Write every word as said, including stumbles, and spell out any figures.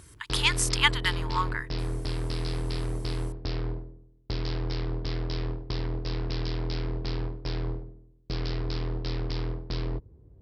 I can't stand it any longer.